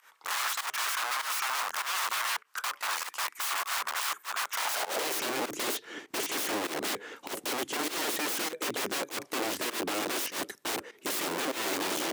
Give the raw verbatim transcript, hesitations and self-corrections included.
Haftanın ikinci kesesi Ege'de, Akdeniz'de ve Dağda sıcaklıklar hissedilen yayılacak.